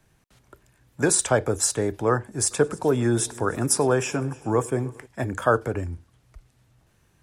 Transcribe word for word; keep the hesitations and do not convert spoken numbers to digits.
This type of stapler is typically used for insulation, roofing, and carpeting.